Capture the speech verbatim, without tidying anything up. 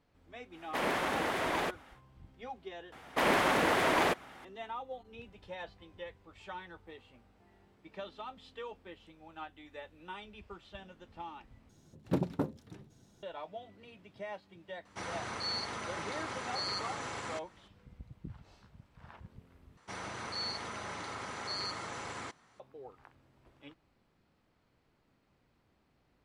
Maybe not. You'll get it. And then I won't need the casting deck for shiner fishing, because I'm still fishing when I do that ninety percent of the time. I won't need the casting deck for that. But here's another bonus, folks. A board. And